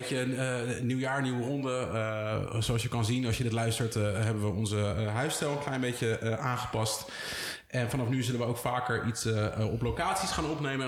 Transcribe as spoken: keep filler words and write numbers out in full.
Uh, nieuwjaar, nieuwe ronde. Uh, zoals je kan zien, als je dit luistert, uh, hebben we onze uh, huisstijl een klein beetje uh, aangepast. En vanaf nu zullen we ook vaker iets uh, op locaties gaan opnemen.